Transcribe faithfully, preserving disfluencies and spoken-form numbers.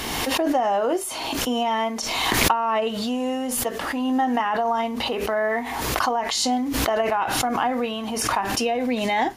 for those, and I use the Prima Madeline paper collection that I got from Irene, who's Crafty Irina.